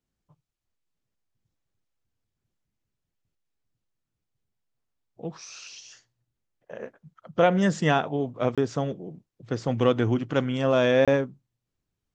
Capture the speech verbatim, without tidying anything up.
Oxi. Para mim, assim, a, o- a versão, a versão Brotherhood, para mim, ela é.